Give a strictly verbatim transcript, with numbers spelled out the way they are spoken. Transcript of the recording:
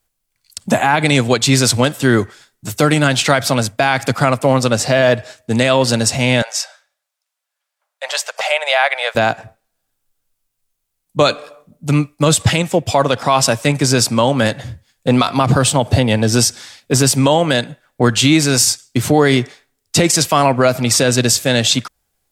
The agony of what Jesus went through, the thirty-nine stripes on his back, the crown of thorns on his head, the nails in his hands, and just the pain and the agony of that. But the most painful part of the cross, I think, is this moment, in my, my personal opinion, is this, is this moment where Jesus, before he takes his final breath and he says, "It is finished," he